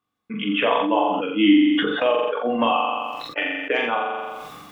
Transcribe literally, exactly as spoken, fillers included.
inshallah, on the deed to serve the Ummah and stand up